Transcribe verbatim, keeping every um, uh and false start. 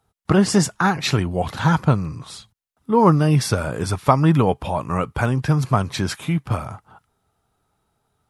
But is this actually what happens? Laura Naser is a family law partner at Pennington's Manches Cooper.